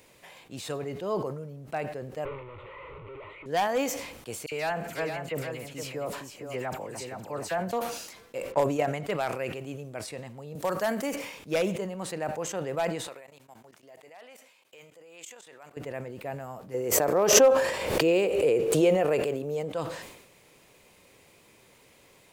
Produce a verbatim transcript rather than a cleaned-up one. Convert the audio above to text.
y sobre todo con un impacto en términos de las ciudades que sean realmente en beneficio de la población. Por tanto, eh, obviamente va a requerir inversiones muy importantes y ahí tenemos el apoyo de varios organismos multilaterales, entre ellos el Banco Interamericano de Desarrollo, que eh, tiene requerimientos